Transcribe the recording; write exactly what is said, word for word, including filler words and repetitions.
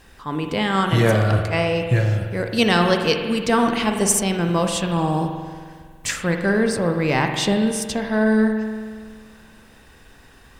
calm me down, and yeah. it's like, okay, yeah. you're, you know, like it, we don't have the same emotional triggers or reactions to her